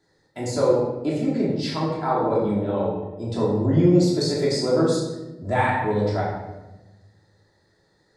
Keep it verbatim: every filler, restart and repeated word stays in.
And so if you can chunk out what you know into really specific slivers, that will attract